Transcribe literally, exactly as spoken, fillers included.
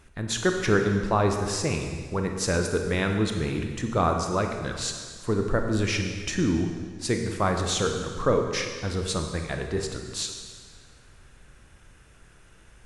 And Scripture implies the same when it says that man was made to God's likeness, for the preposition to signifies a certain approach, as of something at a distance.